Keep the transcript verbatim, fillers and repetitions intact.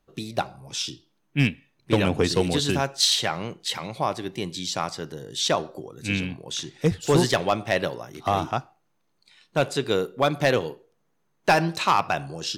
B 档模式，嗯，动能回收模式，就是它强强化这个电机刹车的效果的这种模式，嗯、或者是讲 one pedal 啦也可以。啊、那这个 one pedal 单踏板模式